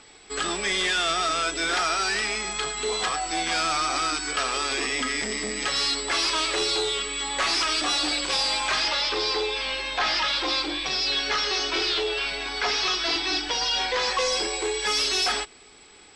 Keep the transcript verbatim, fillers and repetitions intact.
हम याद आए, बहुत याद आए।